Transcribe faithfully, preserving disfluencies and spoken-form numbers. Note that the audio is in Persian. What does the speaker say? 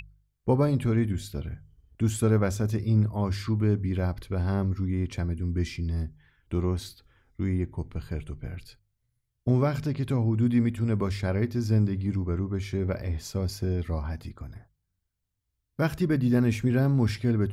بابا اینطوری دوست داره. دوست داره وسط این آشوب بی ربط به هم روی یه چمدون بشینه، درست روی یه کپ خرت و پرت. اون وقته که تا حدودی میتونه با شرایط زندگی روبرو بشه و احساس راحتی کنه. وقتی به دیدنش میرم مشکل به